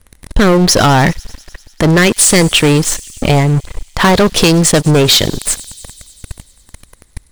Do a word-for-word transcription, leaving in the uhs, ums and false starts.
Poems are The Night Sentries and Tidal Kings of Nations.